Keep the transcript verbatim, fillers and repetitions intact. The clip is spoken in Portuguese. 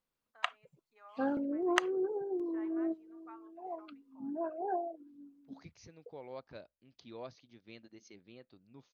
também esse quiosque, mas aí já imagino o valor que o shopping cobra. Por que que você não coloca um quiosque de venda desse evento no